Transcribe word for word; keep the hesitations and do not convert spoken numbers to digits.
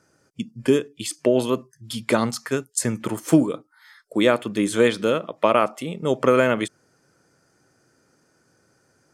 да използват гигантска центрофуга, която да извежда апарати на определена висота.